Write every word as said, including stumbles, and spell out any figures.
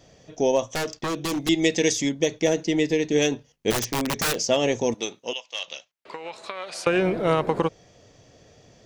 Коваққа bir metre sürübek сантиметр түйен республика саң рекордын олықтады. Коваққа сайын прокурор